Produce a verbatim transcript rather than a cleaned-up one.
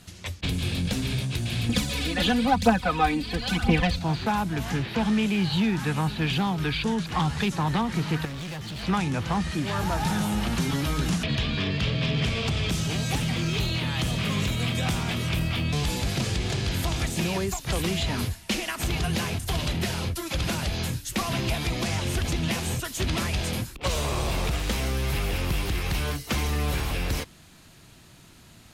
Je ne vois pas comment une société responsable peut fermer les yeux devant ce genre de choses en prétendant que c'est un divertissement inoffensif. Noise pollution.